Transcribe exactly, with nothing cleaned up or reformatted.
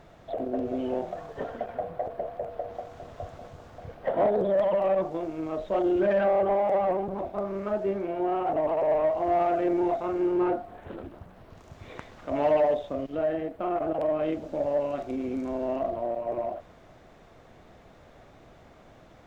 اللهم صل على محمد وعلى آل محمد كما صليت على إبراهيم وعلى